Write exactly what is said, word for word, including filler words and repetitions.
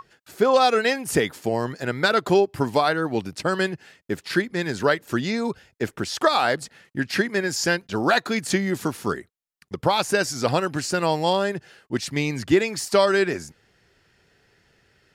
Fill out an intake form, and a medical provider will determine if treatment is right for you. If prescribed, your treatment is sent directly to you for free. The process is one hundred percent online, which means getting started is